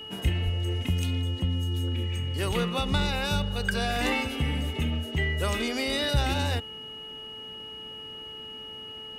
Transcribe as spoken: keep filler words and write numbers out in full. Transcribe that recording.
You whip up my appetite. Don't leave me